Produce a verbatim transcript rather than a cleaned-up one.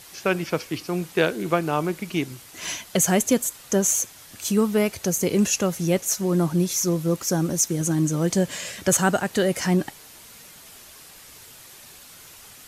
ist dann die Verpflichtung der Übernahme gegeben. Es heißt jetzt, dass CureVac, dass der Impfstoff jetzt wohl noch nicht so wirksam ist, wie er sein sollte. Das habe aktuell keinen